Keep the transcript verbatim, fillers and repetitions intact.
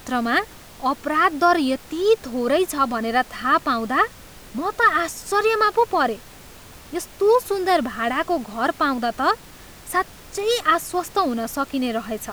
क्षेत्रमा अपराध दर यति थोरै छ भनेर थाहा पाउँदा म त आश्चर्यमा पो परेँ। यस्तो सुन्दर भाडाको घर पाउँदा त साँच्चै आश्वस्त हुन सकिने रहेछ।